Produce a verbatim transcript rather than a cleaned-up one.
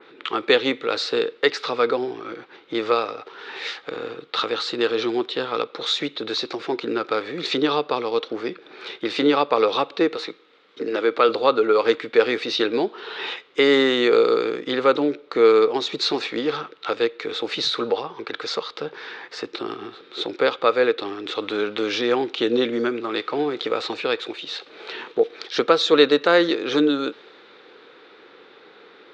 un périple assez extravagant. Il va euh, traverser des régions entières à la poursuite de cet enfant qu'il n'a pas vu. Il finira par le retrouver. Il finira par le rapter parce qu'il n'avait pas le droit de le récupérer officiellement. Et euh, il va donc euh, ensuite s'enfuir avec son fils sous le bras, en quelque sorte. C'est un, son père, Pavel, est un, une sorte de, de géant qui est né lui-même dans les camps et qui va s'enfuir avec son fils. Bon, je passe sur les détails. Je ne...